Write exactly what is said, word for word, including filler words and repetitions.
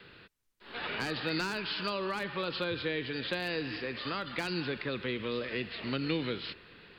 As the National Rifle Association says, it's not guns that kill people, it's maneuvers.